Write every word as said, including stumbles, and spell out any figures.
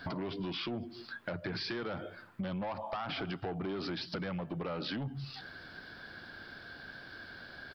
Mato Grosso do Sul é a terceira menor taxa de pobreza extrema do Brasil.